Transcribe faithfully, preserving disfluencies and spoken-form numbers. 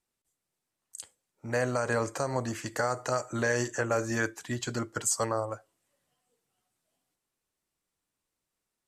Nella realtà modificata, lei è la direttrice del personale.